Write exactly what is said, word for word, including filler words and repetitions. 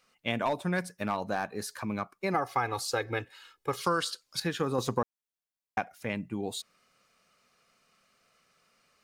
and alternates, and all that is coming up in our final segment. But first, today's show is also brought at FanDuel.